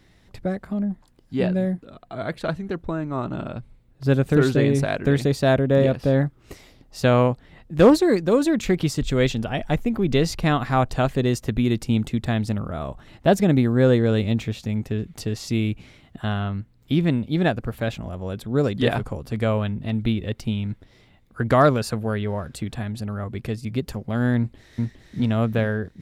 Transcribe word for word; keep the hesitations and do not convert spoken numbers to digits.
back, Connor? Yeah. There? Uh, actually, I think they're playing on uh, Is it a Thursday, Thursday and Saturday? Thursday, Saturday yes. up there. So those are those are tricky situations. I, I think we discount how tough it is to beat a team two times in a row. That's going to be really, really interesting to to see. Um, even even at the professional level, it's really difficult yeah. to go and, and beat a team regardless of where you are two times in a row, because you get to learn, you know, their